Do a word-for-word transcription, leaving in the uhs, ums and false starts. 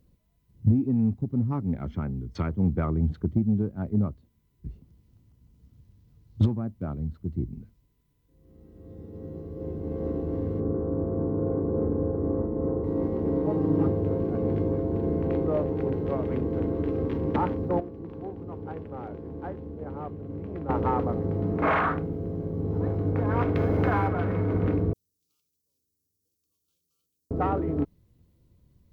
Die in Kopenhagen erscheinende Zeitung Berlingske Tidende erinnert. Soweit Berlingske Tidende. Achtung, ich rufe noch einmal. Als wir haben Wiener haben. Wir haben Wiener haben. Stalin.